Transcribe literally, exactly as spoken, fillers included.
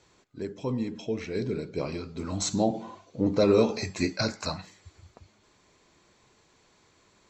Les premiers projets de la période de lancement ont alors été atteints.